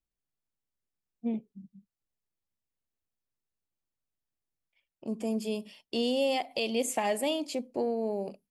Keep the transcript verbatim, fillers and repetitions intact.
Hum. Entendi. E eles fazem, tipo.